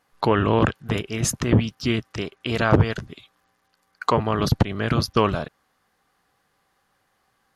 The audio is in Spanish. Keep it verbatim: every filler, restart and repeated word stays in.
Color de este billete era verde, como los primeros dólares.